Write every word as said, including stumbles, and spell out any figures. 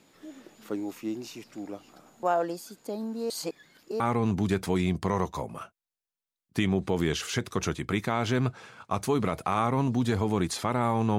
Áron bude tvojím prorokom. Ty mu povieš všetko, čo ti prikážem, a tvoj brat Áron bude hovoriť s faraónom